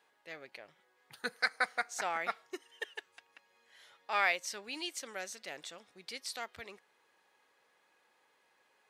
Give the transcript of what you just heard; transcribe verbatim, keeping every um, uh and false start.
There we go. Sorry. Alright, so we need some residential. We did start putting